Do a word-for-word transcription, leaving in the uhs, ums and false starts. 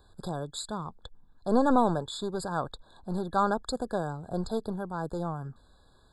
The carriage stopped, and in a moment she was out, and had gone up to the girl and taken her by the arm.